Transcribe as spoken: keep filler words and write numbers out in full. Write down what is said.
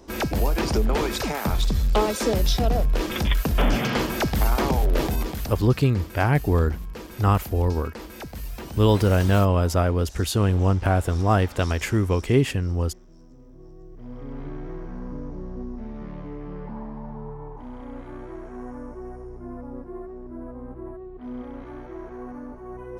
What is the Noisecast? I said shut up. Ow. Of looking backward, not forward. Little did I know as I was pursuing one path in life that my true vocation was